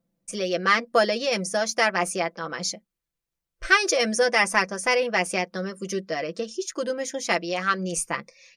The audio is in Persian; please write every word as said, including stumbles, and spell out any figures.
وسیله من بالای امضاش در وصیت‌نامشه. پنج امضا در سرتاسر این وصیت‌نامه وجود داره که هیچ کدومشون شبیه هم نیستن.